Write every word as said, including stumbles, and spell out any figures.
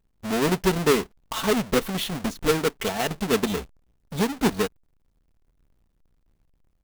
മോണിറ്ററിന്റെ high definition ഡിസ്പ്ലേയുടെ clarity കണ്ടില്ലേ? എന്തില്ല